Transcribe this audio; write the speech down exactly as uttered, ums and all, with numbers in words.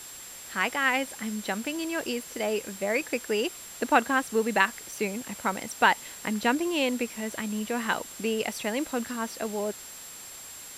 Hi guys, I'm jumping in your ears today very quickly. The podcast will be back soon, I promise, but I'm jumping in because I need your help. The Australian Podcast Awards